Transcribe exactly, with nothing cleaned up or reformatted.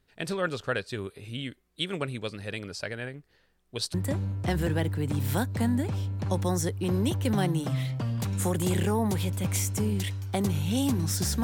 And to Lorenzo's credit too, he even when he wasn't hitting in the second inning, was st- en verwerken we die vakkundig op onze unieke manier voor die romige textuur en hemelse smaak.